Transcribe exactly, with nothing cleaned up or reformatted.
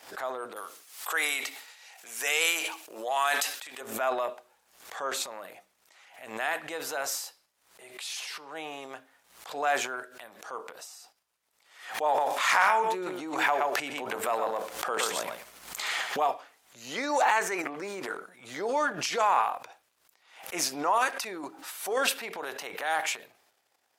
their color, their creed. They want to develop personally. And that gives us extreme pleasure and purpose. Well, how do you help people develop personally? Well, you as a leader, your job is not to force people to take action.